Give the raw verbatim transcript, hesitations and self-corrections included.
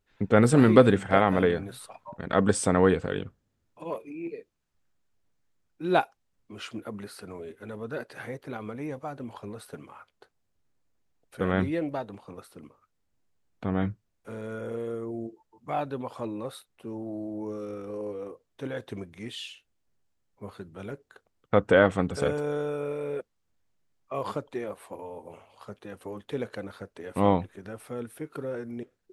انت نازل من بدري في طيب الحياة بقى من العملية، الصحاب. من قبل الثانوية تقريبا. اه إيه، لا، مش من قبل الثانوية. أنا بدأت حياتي العملية بعد ما خلصت المعهد، تمام. فعليا بعد ما خلصت المعهد. تمام. أه وبعد ما خلصت وطلعت من الجيش، واخد بالك. خدت ايه فانت ساعتها؟ اه آه، خدت اعفاء، اه خدت اعفاء، قلت لك انا خدت اعفاء قبل اه. كده. فالفكرة ان